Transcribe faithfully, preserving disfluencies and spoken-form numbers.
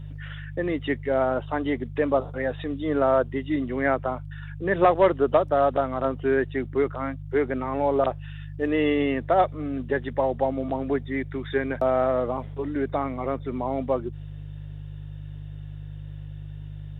any chick Sanjay Temba Simjila, Digi Juniata, Nilavar the Data, Dangaran, Chick Burkan, Burgananola, any Jajipao Bamu Mambuji to send Ransolutan, Aransu Mahomba.